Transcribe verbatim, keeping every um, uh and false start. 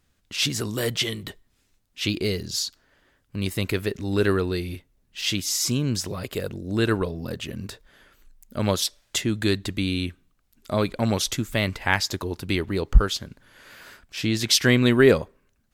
she's a legend. She is. When you think of it literally, she seems like a literal legend. Almost too good to be, almost too fantastical to be a real person. She is extremely real.